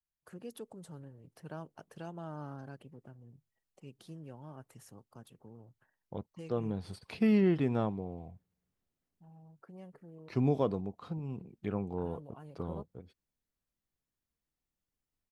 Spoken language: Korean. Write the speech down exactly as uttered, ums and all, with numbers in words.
그게 조금 저는 드라, 아, 드라마라기보다는 되게 긴 영화 같았어가지고 어떤 되게 면에서 스케일이나 뭐 어, 그냥 그, 규모가 너무 큰 이런 아, 거 뭐, 아니, 그것, 어떤